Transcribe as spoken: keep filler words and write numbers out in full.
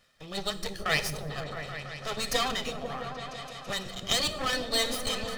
And we look to Christ in that, but we don't anymore. When anyone lives in